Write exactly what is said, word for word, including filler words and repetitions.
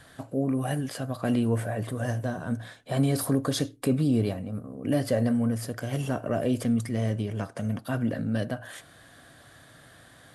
تقول هل سبق لي وفعلت هذا أم، يعني يدخلك شك كبير، يعني لا تعلم نفسك هل رأيت مثل هذه اللقطة من قبل أم ماذا.